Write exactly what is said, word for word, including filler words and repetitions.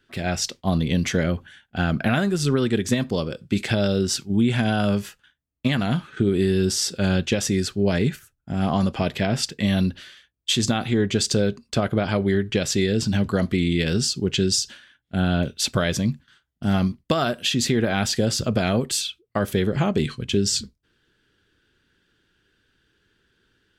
podcast on the intro. Um, and I think this is a really good example of it because we have Anna, who is uh, Jesse's wife, uh, on the podcast. And she's not here just to talk about how weird Jesse is and how grumpy he is, which is uh, surprising. Um, but she's here to ask us about our favorite hobby, which is